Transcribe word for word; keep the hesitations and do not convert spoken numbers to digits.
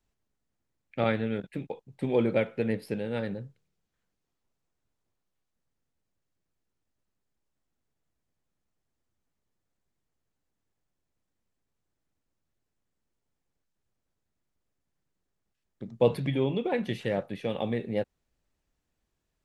Aynen öyle. Tüm, tüm oligarkların hepsine aynen. Batı bloğunu bence şey yaptı şu an Amerika